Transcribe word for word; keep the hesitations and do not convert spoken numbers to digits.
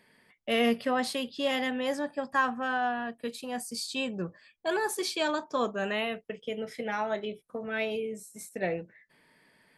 É, que eu achei que era a mesma que eu tava, que eu tinha assistido. Eu não assisti ela toda, né? Porque no final ali ficou mais estranho.